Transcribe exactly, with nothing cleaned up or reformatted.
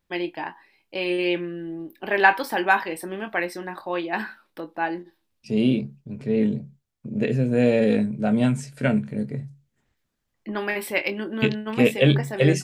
marica, eh, Relatos Salvajes, a mí me parece una joya total. Sí, increíble. De- ese es de Damián Cifrón, creo que. No me sé, eh, no, no, Que, no me que sé, nunca he él, él sabido el